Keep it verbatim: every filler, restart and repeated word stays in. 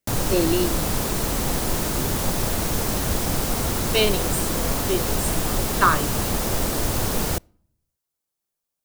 Felice. Benissimo, benissimo. Dai.